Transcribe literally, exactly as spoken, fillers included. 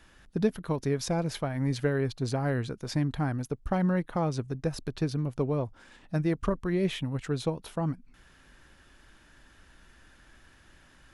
The difficulty of satisfying these various desires at the same time is the primary cause of the despotism of the will, and the appropriation which results from it.